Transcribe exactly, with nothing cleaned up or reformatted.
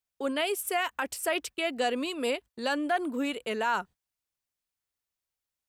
उन्नैस सए अठसठि के गर्मीमे लन्दन घुरि अयलाह।